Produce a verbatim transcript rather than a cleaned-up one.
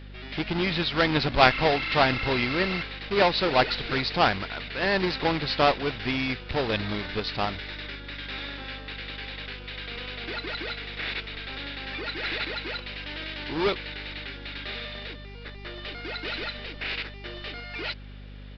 He can use his ring as a black hole to try and pull you in. He also likes to freeze time, and he's going to start with the pull-in move this time. Whoop.